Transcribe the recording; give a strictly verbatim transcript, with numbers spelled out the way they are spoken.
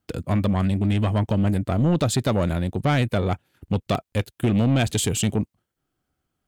antamaan niin, niin vahvan kommentin tai muuta, sitä voi näin niin väitellä, mutta et kyllä mun mielestä, jos, jos niin kuin